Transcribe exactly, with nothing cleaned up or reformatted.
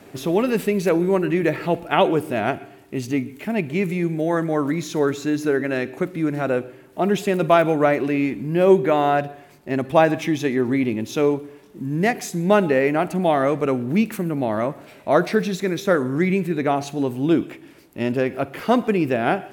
And so one of the things that we want to do to help out with that is to kind of give you more and more resources that are going to equip you in how to understand the Bible rightly, know God, and apply the truths that you're reading. And so next Monday, not tomorrow, but a week from tomorrow, our church is going to start reading through the Gospel of Luke. And to accompany that,